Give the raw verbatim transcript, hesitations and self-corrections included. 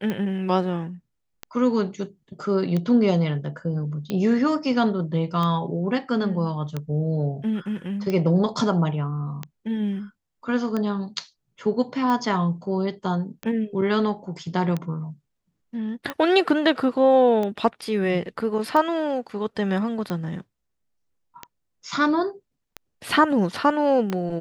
응, 응, 맞아. 그리고 유, 그 유통기한이란다. 그 뭐지? 유효기간도 내가 오래 끄는 응, 거여가지고 응, 응, 응, 되게 넉넉하단 말이야. 응, 그래서 그냥 조급해하지 않고 일단 응, 올려놓고 기다려보려. 응. 언니, 근데 그거 봤지, 왜? 그거 산후 그것 때문에 한 거잖아요. 산혼? 산후, 산후 뭐